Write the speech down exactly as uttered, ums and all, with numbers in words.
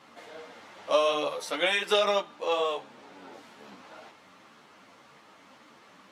सगळे जर